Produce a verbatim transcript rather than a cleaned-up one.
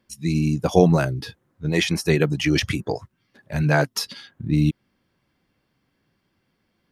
the the homeland, the nation state of the Jewish people, and that the